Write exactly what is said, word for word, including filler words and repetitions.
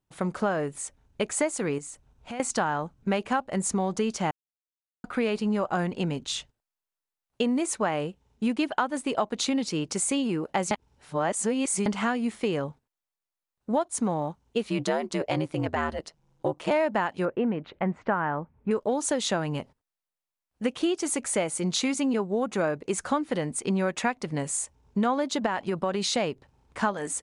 from clothes, accessories, hairstyle, makeup and small details, creating your own image. In this way, you give others the opportunity to see you as and how you feel. What's more, if you don't do anything about it, or care about your image and style, you're also showing it. The key to success in choosing your wardrobe is confidence in your attractiveness, knowledge about your body shape, colors,